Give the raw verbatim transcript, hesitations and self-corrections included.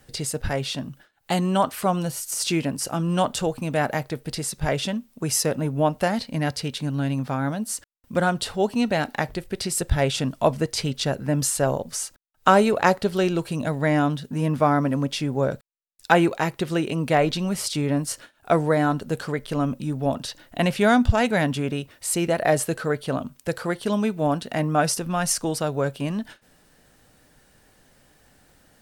participation and not from the students. I'm not talking about active participation. We certainly want that in our teaching and learning environments, but I'm talking about active participation of the teacher themselves. Are you actively looking around the environment in which you work? Are you actively engaging with students around the curriculum you want? And if you're on playground duty, see that as the curriculum. The curriculum we want, and most of my schools I work in